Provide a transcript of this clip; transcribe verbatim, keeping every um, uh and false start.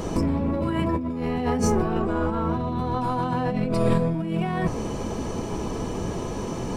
Witness the light. We are